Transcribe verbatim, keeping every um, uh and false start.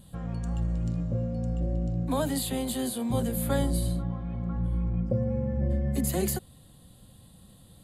More than strangers or more than friends. It takes